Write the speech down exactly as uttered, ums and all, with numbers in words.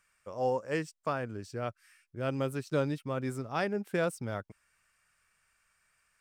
Oh, echt peinlich, ja. Kann man sich da nicht mal diesen einen Vers merken?